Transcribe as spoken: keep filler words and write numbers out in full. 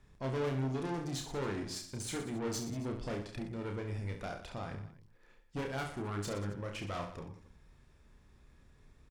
Although I knew little of these quarries, and certainly was in evil plight to take note of anything at that time, yet afterwards I learnt much about them.